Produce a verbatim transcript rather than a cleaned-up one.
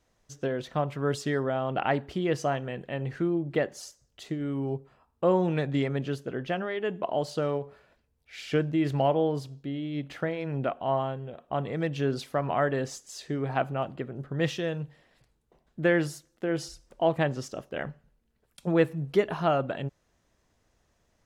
there's controversy around I P assignment and who gets to own the images that are generated, but also should these models be trained on on images from artists who have not given permission? There's there's all kinds of stuff there. With GitHub and